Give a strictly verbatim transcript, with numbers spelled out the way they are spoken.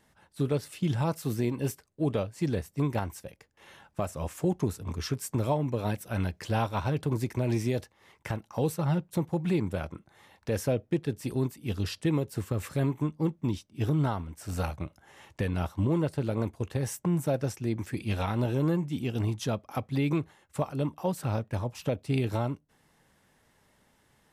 sodass viel Haar zu sehen ist, oder sie lässt ihn ganz weg. Was auf Fotos im geschützten Raum bereits eine klare Haltung signalisiert, kann außerhalb zum Problem werden. Deshalb bittet sie uns, ihre Stimme zu verfremden und nicht ihren Namen zu sagen. Denn nach monatelangen Protesten sei das Leben für Iranerinnen, die ihren Hijab ablegen, vor allem außerhalb der Hauptstadt Teheran,